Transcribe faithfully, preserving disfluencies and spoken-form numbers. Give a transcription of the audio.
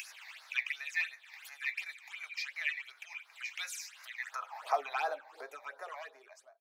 لكن لا زالت في ذاكرة كل مشجعي ليفربول مش بس في انجلترا حول العالم بيتذكروا هذه الاسماء.